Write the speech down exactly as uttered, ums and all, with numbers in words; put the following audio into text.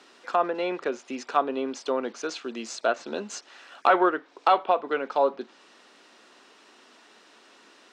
common name because these common names don't exist for these specimens. I were to, I'm probably going to call it the